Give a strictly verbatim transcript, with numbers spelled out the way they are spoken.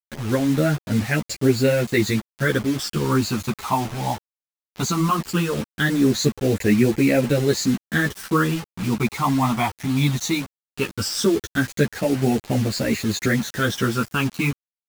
Rhondda and helps preserve these incredible stories of the Cold War. As a monthly or annual supporter, you'll be able to listen ad-free, you'll become one of our community, get the sought-after Cold War Conversations Drinks Coaster as a thank you,